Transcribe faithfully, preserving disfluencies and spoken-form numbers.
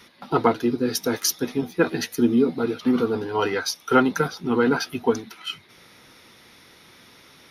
A partir de esta experiencia escribió varios libros de memorias, crónicas, novelas y cuentos.